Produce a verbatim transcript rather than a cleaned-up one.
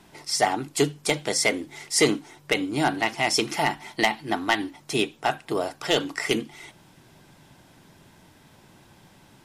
สามจุดเจ็ดเปอร์เซ็นต์ ซึ่งเป็นย้อนราคาสินค้าและน้ำมันที่ปรับตัวเพิ่มขึ้น